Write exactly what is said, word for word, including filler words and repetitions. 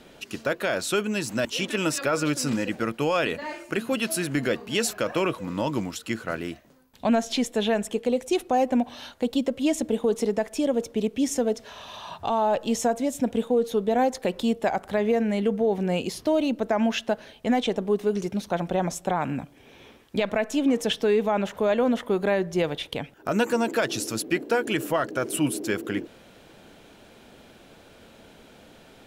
Такая особенность значительно сказывается на репертуаре. Приходится избегать пьес, в которых много мужских ролей. У нас чисто женский коллектив, поэтому какие-то пьесы приходится редактировать, переписывать. И, соответственно, приходится убирать какие-то откровенные любовные истории, потому что иначе это будет выглядеть, ну, скажем, прямо странно. Я противница, что и Иванушку, и Аленушку играют девочки. Однако на качество спектакля факт отсутствия в коллективе